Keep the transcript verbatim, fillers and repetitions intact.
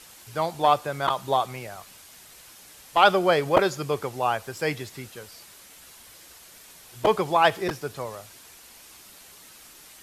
Don't blot them out, blot me out. By the way, what is the book of life? The sages teach us. The book of life is the Torah.